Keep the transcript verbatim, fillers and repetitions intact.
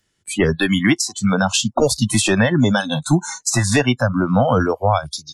Puis deux mille huit, c'est une monarchie constitutionnelle, mais malgré tout, c'est véritablement le roi qui dit.